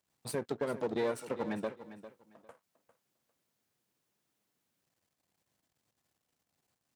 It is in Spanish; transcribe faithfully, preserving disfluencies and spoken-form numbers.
No sé, ¿tú qué me podrías recomendar?